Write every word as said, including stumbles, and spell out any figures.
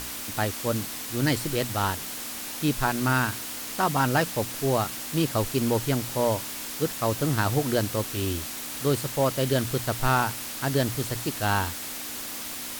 ไปคนอยู่ในสิบเอ็ดบาทที่ผ่านมาชาวบ้านหลายครอบครัวมีเขากินบ่เพียงพออึดเขาถึงหาหกเดือนต่อปีโดยเฉพาะในเดือนพฤษภาคมเดือนพฤศจิกา